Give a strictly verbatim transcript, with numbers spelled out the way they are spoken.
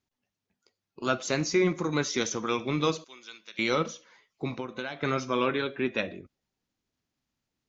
L'absència d'informació sobre algun dels punts anteriors comportarà que no es valori el criteri.